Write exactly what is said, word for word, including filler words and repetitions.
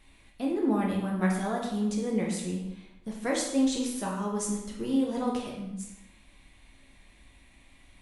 In the morning, when Marcella came to the nursery, the first thing she saw was the three little kittens.